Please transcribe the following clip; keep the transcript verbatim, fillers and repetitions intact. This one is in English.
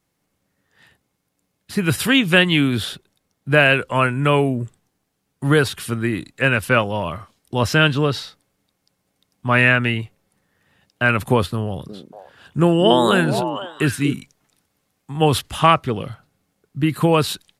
See, the three venues that are no risk for the N F L are Los Angeles, Miami, and, of course, New Orleans. New Orleans is the most popular because